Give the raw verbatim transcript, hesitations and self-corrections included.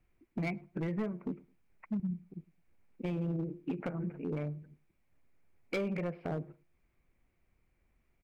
né? Por exemplo. E, e pronto, e é, é engraçado.